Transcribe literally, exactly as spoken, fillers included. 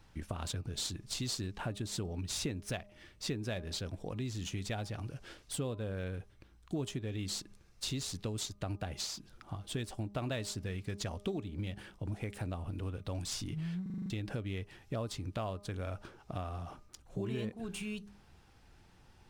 发生的事，其实它就是我们现在现在的生活。历史学家讲的，所有的过去的历史其实都是当代史啊，所以从当代史的一个角度里面，我们可以看到很多的东西。嗯、今天特别邀请到这个呃胡琏故居